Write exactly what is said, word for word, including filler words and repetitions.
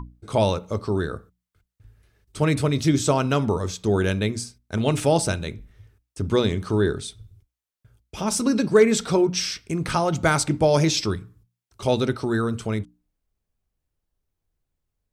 call it a career. twenty twenty-two saw a number of storied endings and one false ending to brilliant careers. Possibly the greatest coach in college basketball history called it a career in twenty twenty.